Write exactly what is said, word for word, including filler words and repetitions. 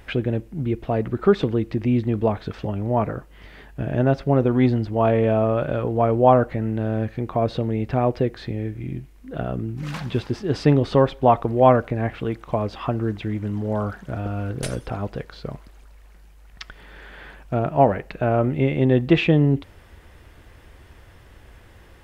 actually going to be applied recursively to these new blocks of flowing water. Uh, and that's one of the reasons why uh, uh, why water can uh, can cause so many tile ticks. You know, you, um, just a, a single source block of water can actually cause hundreds or even more uh, uh, tile ticks. So, uh, all right. Um, in, in addition.